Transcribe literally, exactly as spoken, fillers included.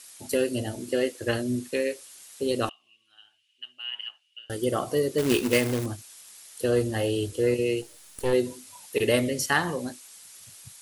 chơi ngày nào cũng chơi. Thật ra cái cái giai đoạn năm ba đại học là giai đoạn tới tới nghiện game luôn mà, chơi ngày chơi chơi từ đêm đến sáng luôn á.